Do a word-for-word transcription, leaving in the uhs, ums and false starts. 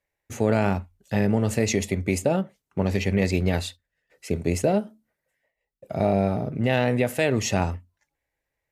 φορά ε, μονοθέσιο στην πίστα, μονοθέσιο νέας γενιάς στην πίστα. Ε, μια ενδιαφέρουσα